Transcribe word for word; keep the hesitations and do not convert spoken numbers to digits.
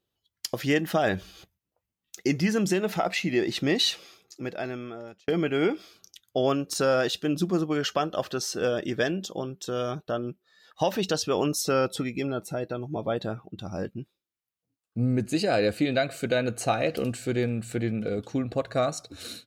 Auf jeden Fall. In diesem Sinne verabschiede ich mich mit einem äh, Tschö mit Ö und äh, ich bin super, super gespannt auf das äh, Event und äh, dann hoffe ich, dass wir uns äh, zu gegebener Zeit dann nochmal weiter unterhalten. Mit Sicherheit. Ja, vielen Dank für deine Zeit und für den für den äh, coolen Podcast.